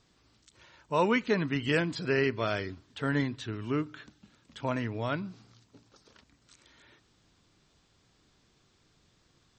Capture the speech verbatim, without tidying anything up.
Well, we can begin today by turning to Luke twenty-one.